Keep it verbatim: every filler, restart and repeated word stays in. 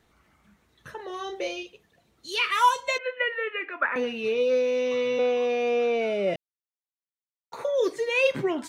Come on, baby. Yeah. Oh, no, no, no, no, no. Come on. Yeah. Cool. It's in April.